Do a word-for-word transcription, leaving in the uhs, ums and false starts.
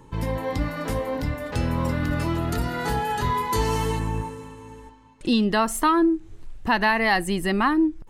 این داستان پدر عزیز من